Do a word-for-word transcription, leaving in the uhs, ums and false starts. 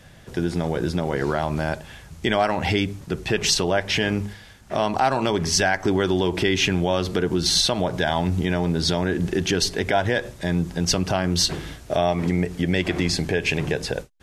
There's no way. There's no way around that. You know, I don't hate the pitch selection. Um, I don't know exactly where the location was, but it was somewhat down, you know, in the zone. It, it just it got hit, and and sometimes um, you you make a decent pitch and it gets hit.